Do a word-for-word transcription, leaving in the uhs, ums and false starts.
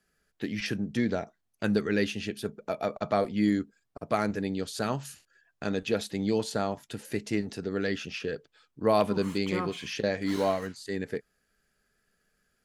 that you shouldn't do that, and that relationships are, are about you abandoning yourself and adjusting yourself to fit into the relationship rather than being Josh. able to share who you are and seeing if it